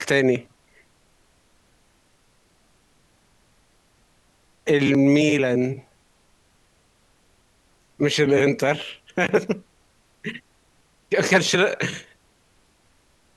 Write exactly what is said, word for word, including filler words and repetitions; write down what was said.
تاني. الميلان. مش الانتر. كانش